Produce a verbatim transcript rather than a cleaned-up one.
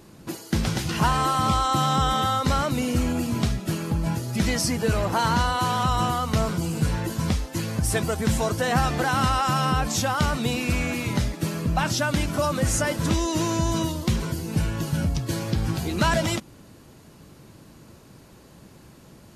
Amami, ti desidero, amami, sempre più forte abbracciami, baciami come sai tu, il mare mi